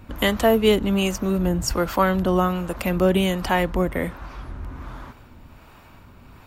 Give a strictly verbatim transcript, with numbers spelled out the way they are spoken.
Anti-Vietnamese movements were formed along the Cambodian-Thai border.